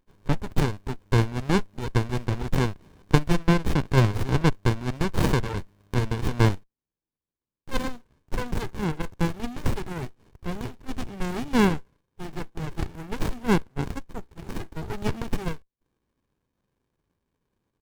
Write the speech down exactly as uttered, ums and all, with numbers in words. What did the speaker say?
Phó Cục trưởng Cục Tài nguyên nước, Bộ Tài nguyên và Môi trường cùng công văn soạn thảo dự luật tài nguyên nước sửa đổi về nội dung này. Theo đó, trong dự thảo luật tài nguyên nước sửa đổi có những quy định mới là về việc bảo vệ nguồn nước sinh hoạt và khắc phục những sự cố ô nhiễm môi trường.